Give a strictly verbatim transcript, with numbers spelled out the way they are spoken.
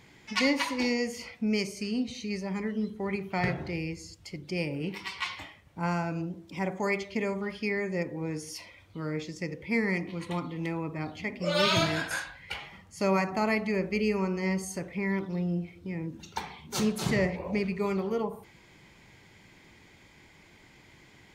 This is Missy. She's one hundred forty-five days today. Um, had a four H kid over here that was, or I should say the parent was wanting to know about checking ligaments. So I thought I'd do a video on this. Apparently, you know, needs to maybe go in a little